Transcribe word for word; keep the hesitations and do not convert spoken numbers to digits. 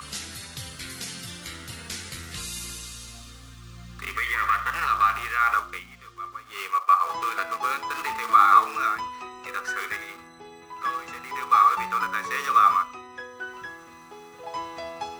Thì bây giờ bà tính là bà đi ra đâu kỹ được, bà quay về mà bảo tôi là tôi có tính đi theo bà không rồi. Thì thật sự thì tôi sẽ đi theo bà bởi vì tôi là tài xế cho bà mà.